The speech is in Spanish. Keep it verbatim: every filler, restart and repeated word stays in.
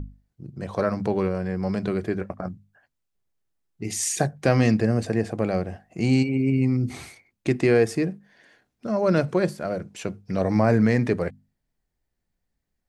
mejorar un poco en el momento que estoy trabajando. Exactamente, no me salía esa palabra. ¿Y qué te iba a decir? No, bueno, después, a ver, yo normalmente, por ejemplo,